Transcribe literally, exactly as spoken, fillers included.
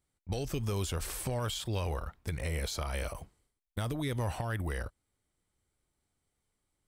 Both of those are far slower than A S I O. Now that we have our hardware,